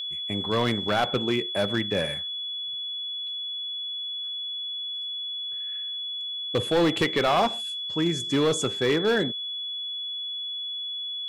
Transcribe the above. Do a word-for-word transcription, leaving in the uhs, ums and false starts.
and growing rapidly every day. Before we kick it off, please do us a favor and